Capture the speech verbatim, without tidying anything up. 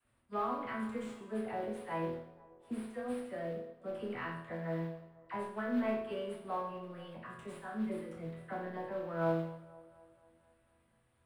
Long after she was out of sight, he still stood, looking after her, as one might gaze longingly after some visitant from another world.